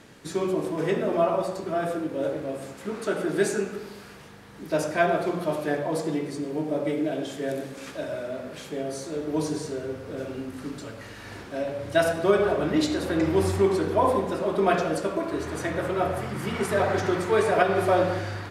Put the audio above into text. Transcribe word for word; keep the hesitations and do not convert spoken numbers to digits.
Die Diskussion von vorhin nochmal auszugreifen über, über Flugzeug. Wir wissen, dass kein Atomkraftwerk ausgelegt ist in Europa gegen ein schweren, äh, schweres, äh, großes äh, Flugzeug. Das bedeutet aber nicht, dass wenn ein großes Flugzeug drauf liegt, das automatisch alles kaputt ist. Das hängt davon ab, wie, wie ist er abgestürzt, wo ist er reingefallen.